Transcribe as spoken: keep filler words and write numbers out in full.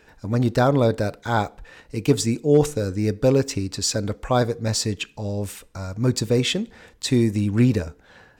And when you download that app, it gives the author the ability to send a private message of uh, motivation to the reader.